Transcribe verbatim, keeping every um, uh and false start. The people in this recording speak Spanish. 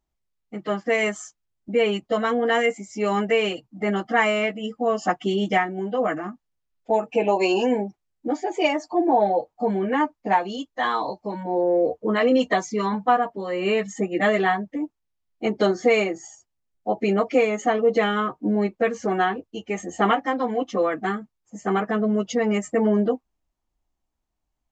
Entonces, de ahí toman una decisión de, de no traer hijos aquí ya al mundo, ¿verdad? Porque lo ven, no sé si es como, como una trabita o como una limitación para poder seguir adelante. Entonces, opino que es algo ya muy personal y que se está marcando mucho, ¿verdad? Se está marcando mucho en este mundo